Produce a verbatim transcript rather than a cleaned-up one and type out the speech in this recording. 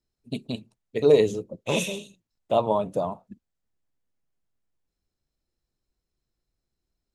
Beleza. Tá bom, então.